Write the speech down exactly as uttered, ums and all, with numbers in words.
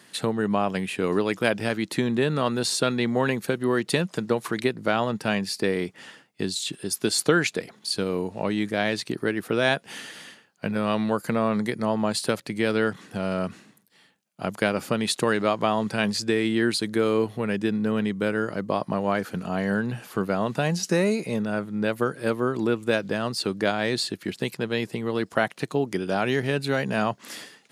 Home Remodeling Show. Really glad to have you tuned in on this Sunday morning, February tenth. And don't forget, Valentine's Day is is this Thursday. So all you guys get ready for that. I know I'm working on getting all my stuff together. Uh, I've got a funny story about Valentine's Day. Years ago, when I didn't know any better, I bought my wife an iron for Valentine's Day, and I've never, ever lived that down. So guys, if you're thinking of anything really practical, get it out of your heads right now.